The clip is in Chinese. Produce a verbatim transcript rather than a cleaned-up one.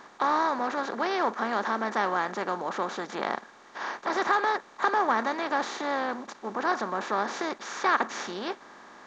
哦，魔兽世，我也有朋友他们在玩这个魔兽世界，但是他们他们玩的那个是我不知道怎么说，是下棋。